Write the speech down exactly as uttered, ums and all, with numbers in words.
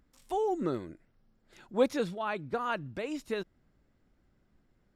full moon, which is why God based his